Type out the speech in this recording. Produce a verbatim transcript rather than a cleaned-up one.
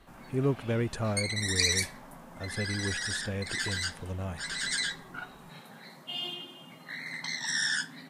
He looked very tired and weary, and said he wished to stay at the inn for the night.